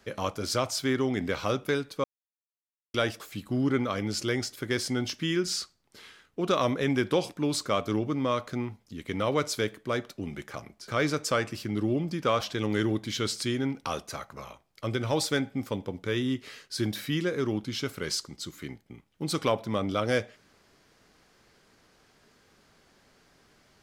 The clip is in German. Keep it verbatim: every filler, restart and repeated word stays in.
eine Art Ersatzwährung in der Halbwelt war, vielleicht Figuren eines längst vergessenen Spiels oder am Ende doch bloß Garderobenmarken, ihr genauer Zweck bleibt unbekannt. Im kaiserzeitlichen Rom die Darstellung erotischer Szenen Alltag war. An den Hauswänden von Pompeji sind viele erotische Fresken zu finden. Und so glaubte man lange,